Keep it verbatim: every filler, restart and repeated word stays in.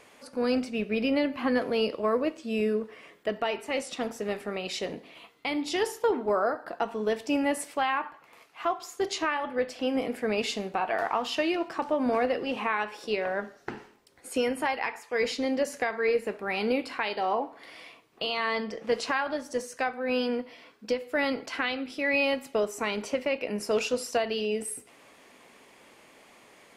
is going to be reading independently or with you the bite-sized chunks of information. And just the work of lifting this flap helps the child retain the information better. I'll show you a couple more that we have here. See Inside Exploration and Discovery is a brand new title, and the child is discovering different time periods, both scientific and social studies.